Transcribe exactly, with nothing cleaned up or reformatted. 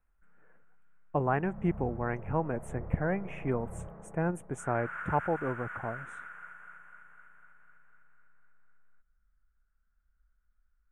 A line of people wearing helmets and carrying shields stands beside toppled over cars.